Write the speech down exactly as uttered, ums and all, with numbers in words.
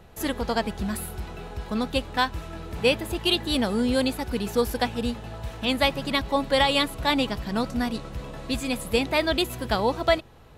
することができます。この結果、データセキュリティの運用に割くリソースが減り、偏在的なコンプライアンス管理が可能となり、ビジネス全体のリスクが大幅に